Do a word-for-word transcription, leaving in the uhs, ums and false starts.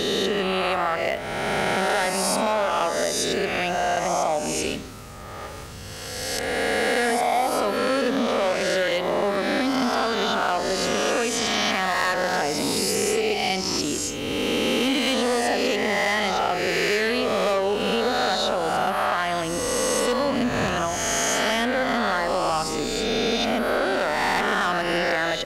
the market. I'm more outlets to bring insolvency. There is also further control exerted over print and television outlets with choices to channel advertising to big entities. Individuals have taken advantage of the very low legal thresholds of filing civil and criminal slander and libel lawsuits, which can further economically damage